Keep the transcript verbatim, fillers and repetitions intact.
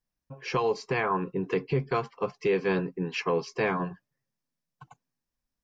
Charlestown in the kick-off of the event in Charlestown.